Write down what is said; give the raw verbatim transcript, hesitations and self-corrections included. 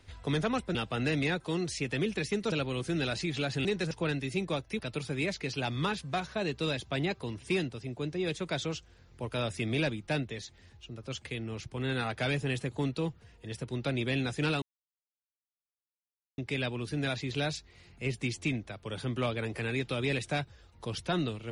Comenzamos la pandemia con siete mil trescientos de la evolución de las islas, en los cuarenta y cinco activos, catorce días, que es la más baja de toda España, con ciento cincuenta y ocho casos por cada cien mil habitantes. Son datos que nos ponen a la cabeza en este punto, en este punto a nivel nacional, aunque la evolución de las islas es distinta. Por ejemplo, a Gran Canaria todavía le está costando